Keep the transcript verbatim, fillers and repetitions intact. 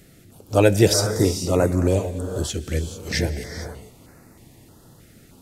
Dans l'adversité, dans la douleur, ne se plaignent jamais.